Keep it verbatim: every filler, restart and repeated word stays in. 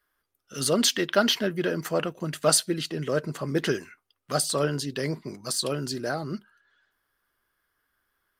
Sonst steht ganz schnell wieder im Vordergrund: Was will ich den Leuten vermitteln? Was sollen sie denken? Was sollen sie lernen?